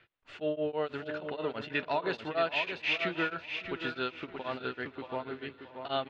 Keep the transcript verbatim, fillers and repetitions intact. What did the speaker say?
for there was a couple other ones. He did August Rush, Sugar, which is a Fuqua, another great Fuqua movie. Um,